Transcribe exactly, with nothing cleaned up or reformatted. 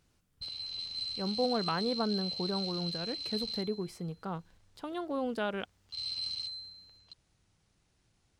연봉을 많이 받는 고령 고용자를 계속 데리고 있으니까 청년 고용자를